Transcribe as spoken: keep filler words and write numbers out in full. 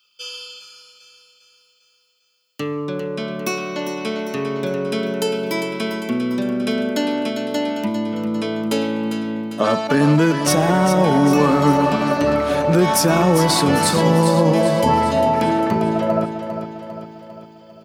Up in the tower, the tower so tall,